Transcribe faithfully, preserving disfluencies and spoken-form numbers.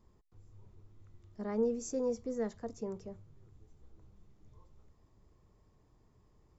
ранний весенний пейзаж картинки